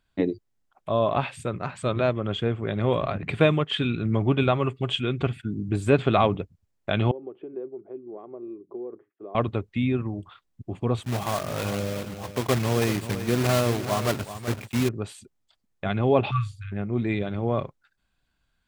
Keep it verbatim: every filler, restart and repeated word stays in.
دي. اه، احسن احسن لاعب انا شايفه، يعني هو كفايه ماتش ال- المجهود اللي عمله في ماتش الانتر في ال- بالذات في العوده. يعني هو الماتشين لعبهم حلو، وعمل كور في العارضه كتير و... وفرص مح... آه، محققه ان هو يسجلها، وعمل اسيستات كتير. بس يعني هو الحظ، يعني هنقول ايه، يعني هو